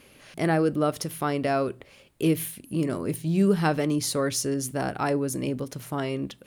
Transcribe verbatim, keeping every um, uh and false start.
And I would love to find out if, you know, if you have any sources that I wasn't able to find